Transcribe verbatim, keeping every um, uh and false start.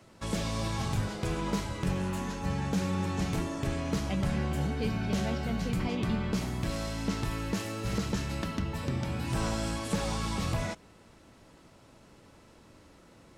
안녕하세요. 데스티엠알 샘플 파일입니다.